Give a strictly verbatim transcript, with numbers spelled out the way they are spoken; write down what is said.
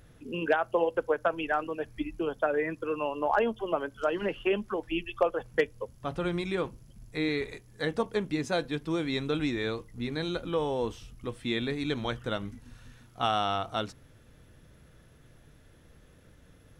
un gato te puede estar mirando, un espíritu está adentro, no, no hay un fundamento, no hay un ejemplo bíblico al respecto. Pastor Emilio, eh, esto empieza, yo estuve viendo el video, vienen los, los fieles y le muestran a, al